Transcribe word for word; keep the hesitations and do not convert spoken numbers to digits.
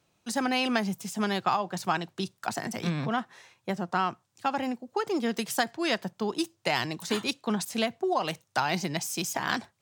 semmoinen ilmeisesti semmoinen, joka aukesi vaan niin pikkasen se ikkuna. Mm. Ja tota, kaveri niin kuitenkin jotenkin sai pujotettua itseään niin siitä ikkunasta silleen puolittain sinne sisään.